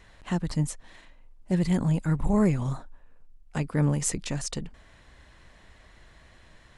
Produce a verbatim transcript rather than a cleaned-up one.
Inhabitants evidently arboreal, I grimly suggested.